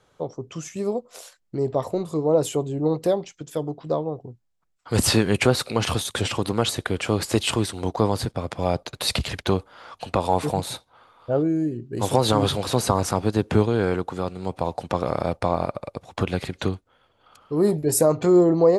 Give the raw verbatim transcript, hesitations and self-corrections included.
Il faut tout suivre. Mais par contre, voilà, sur du long terme, tu peux te faire beaucoup d'argent, quoi. Mais, c'est- mais tu vois, ce que moi je trouve, ce que je trouve dommage, c'est que tu vois, aux States, je trouve ils ont beaucoup avancé par rapport à t- tout ce qui est crypto, comparé en Oui. France. Ah oui, oui, oui. Bah, ils En sont France, j'ai plus. l'impression que c'est un, c'est un peu dépeuré, euh, le gouvernement, par, comparé à, par- à propos de la crypto. Oui, bah, c'est un peu le moyen.